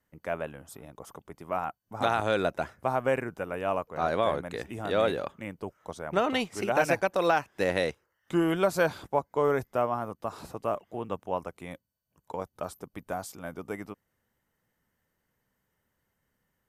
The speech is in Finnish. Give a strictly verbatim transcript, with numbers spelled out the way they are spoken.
kävelyn siihen, koska piti vähän, vähän, vähän höllätä. Vähän verrytellä jalkoja. Aivan oikein. Ihan joo, niin, joo. niin tukkoseen. No niin, siitä hänen... se kato lähtee, hei. Kyllä se, pakko yrittää vähän tota, tota kuntopuoltakin koettaa sitten pitää silleen, että jotenkin